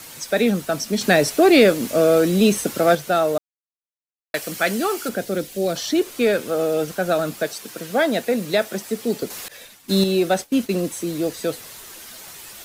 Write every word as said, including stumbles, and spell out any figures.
с Парижем там смешная история. Ли сопровождала компаньонка, которая по ошибке заказала им в качестве проживания отель для проституток. И воспитанницы ее все